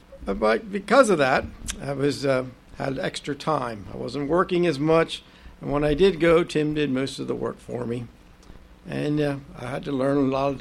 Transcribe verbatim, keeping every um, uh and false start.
But because of that, I was uh, had extra time. I wasn't working as much. And when I did go, Tim did most of the work for me. And uh, I had to learn a lot of